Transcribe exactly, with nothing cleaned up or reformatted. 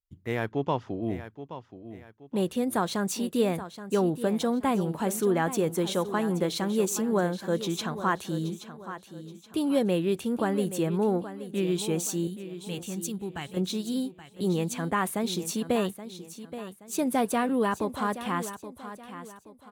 A I 播报服务，每天早上七点，用五分钟带您快速了解最受欢迎的商业新闻和职场话题。订阅每日听管理节目，日日学习，每天进步百分之一，一年强大三十七倍。现在加入 Apple Podcast。